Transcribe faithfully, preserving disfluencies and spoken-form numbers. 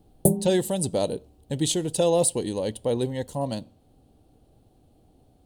Tell your friends about it, and be sure to tell us what you liked by leaving a comment.